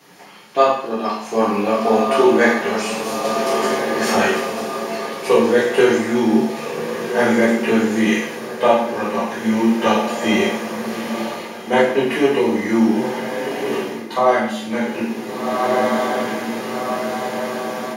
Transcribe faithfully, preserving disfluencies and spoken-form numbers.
dot product formula of two vectors. If I so vector u and vector v, dot product u dot v, magnitude of u times magnitude